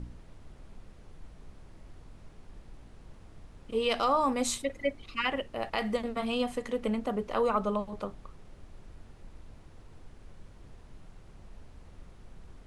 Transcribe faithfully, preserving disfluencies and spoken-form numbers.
هي اه مش فكرة حرق قد ما هي فكرة ان انت بتقوي عضلاتك.